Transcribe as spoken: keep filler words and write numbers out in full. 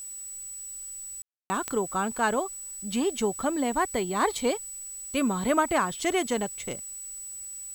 કેટલાક રોકાણકારો જે જોખમ લેવા તૈયાર છે, તે મારા માટે આશ્ચર્યજનક છે.